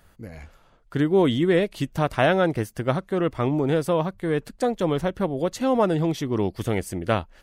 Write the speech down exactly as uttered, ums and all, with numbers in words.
네. 그리고 이외에 기타 다양한 게스트가 학교를 방문해서 학교의 특장점을 살펴보고 체험하는 형식으로 구성했습니다.